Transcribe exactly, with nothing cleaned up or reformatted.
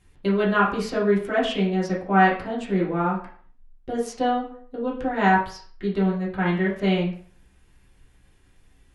It would not be so refreshing as a quiet country walk, but still it would perhaps be doing the kinder thing.